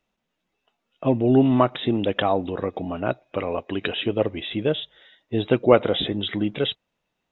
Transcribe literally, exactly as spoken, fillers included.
El volum màxim de caldo recomanat per a l'aplicació d'herbicides és de quatre-cents litres.